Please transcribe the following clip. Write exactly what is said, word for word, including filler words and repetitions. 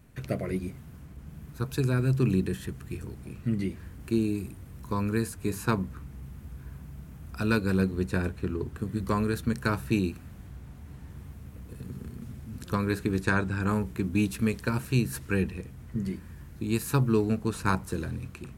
सत्ता पड़ेगी। सबसे ज़्यादा तो लीडरशिप की होगी जी, कि कांग्रेस के सब अलग अलग विचार के लोग, क्योंकि कांग्रेस में काफ़ी कांग्रेस की विचारधाराओं के बीच में काफ़ी स्प्रेड है जी, तो ये सब लोगों को साथ चलाने की